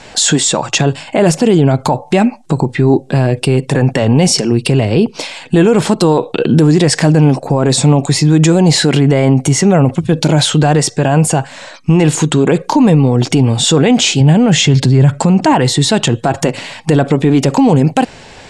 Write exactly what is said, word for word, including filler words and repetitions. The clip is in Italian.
sui social. È la storia di una coppia poco più eh, che trentenne, sia lui che lei. Le loro foto, devo dire, scaldano il cuore. Sono questi due giovani sorridenti, sembrano proprio trasudare speranza nel futuro, e come molti, non solo in Cina, hanno scelto di raccontare sui social parte della propria vita comune, in parte